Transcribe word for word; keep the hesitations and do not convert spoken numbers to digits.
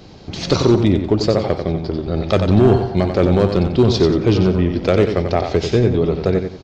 تفتخروا به بكل صراحه، فهمت، نقدموه معناتها المواطن التونسي والاجنبي بطريقه نتاع فساد ولا بطريقه